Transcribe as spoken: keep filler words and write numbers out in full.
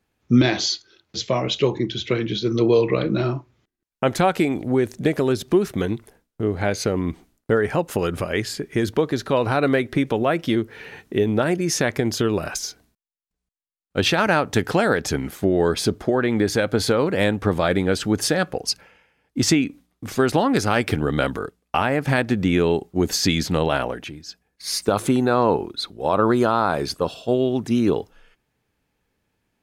mess as far as talking to strangers in the world right now. I'm talking with Nicholas Boothman, who has some very helpful advice. His book is called How to Make People Like You in ninety seconds or Less. A shout out to Claritin for supporting this episode and providing us with samples. You see, for as long as I can remember, I have had to deal with seasonal allergies. Stuffy nose, watery eyes, the whole deal.